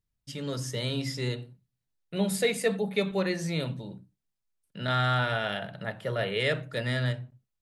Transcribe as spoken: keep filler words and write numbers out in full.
inocência. Não sei se é porque, por exemplo, na, naquela época, né, né?